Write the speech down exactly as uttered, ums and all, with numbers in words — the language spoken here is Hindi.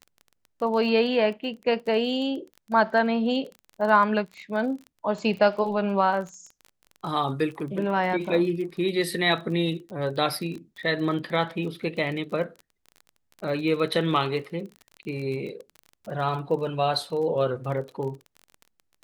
तो वो यही है कि कई माता ने ही राम लक्ष्मण और सीता को वनवास हाँ बिल्कुल बिल्कुल, दिलवाया था। कई ही थी जिसने अपनी अ, दासी, शायद मंथरा थी, उसके कहने पर अ, ये वचन मांगे थे कि राम को वनवास हो और भरत को